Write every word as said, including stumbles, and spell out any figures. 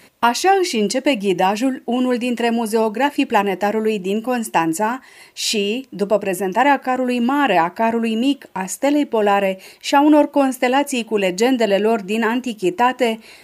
Așa își începe ghidajul unul dintre muzeografii planetarului din Constanța și, după prezentarea carului mare, a carului mic, a stelei polare și a unor constelații cu legendele lor din antichitate,